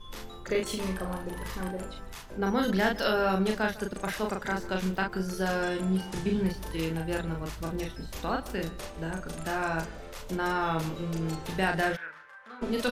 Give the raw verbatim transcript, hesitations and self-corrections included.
креативной командой вдохновлять? На мой взгляд, мне кажется, это пошло как раз, скажем так, из-за нестабильности, наверное, вот во внешней ситуации, да, когда на тебя даже, ну, не то